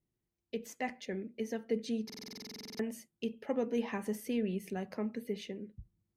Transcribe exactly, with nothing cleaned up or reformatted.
Its spectrum is of the G type, hence it probably has a Ceres-like composition.